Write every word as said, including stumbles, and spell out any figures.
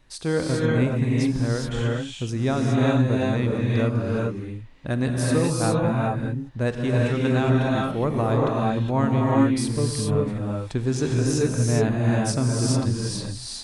Pastor of Nathan's parish was a young man by the name of Dudley, and it so happened that he had driven out before light the morning spoken of to visit a sick man at some distance.